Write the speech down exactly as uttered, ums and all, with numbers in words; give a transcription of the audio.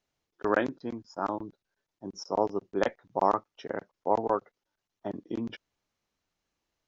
Grunting sound and saw the black bark jerk forward an inch.